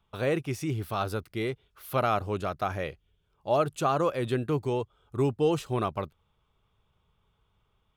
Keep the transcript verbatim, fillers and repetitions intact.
غیر کسی حفاظت کے فرار ہو جاتا ہے اور چاروں ایجنٹوں کو روپوش ہونا پڑتا